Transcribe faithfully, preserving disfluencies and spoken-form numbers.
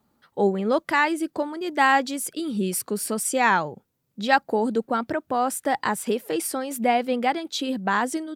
ou em locais e comunidades em risco social. De acordo com a proposta, as refeições devem garantir base nutricional